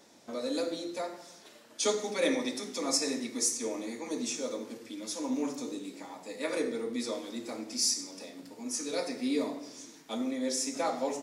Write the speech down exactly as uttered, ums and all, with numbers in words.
della vita, ci occuperemo di tutta una serie di questioni che, come diceva Don Peppino, sono molto delicate e avrebbero bisogno di tantissimo tempo. Considerate che io all'università a volte